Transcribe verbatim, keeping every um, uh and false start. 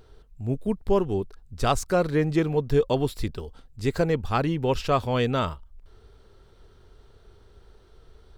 মুকুট পর্বত জাসকার রেঞ্জের মধ্যে অবস্থিত, যেখানে ভারী বর্ষা হয় না।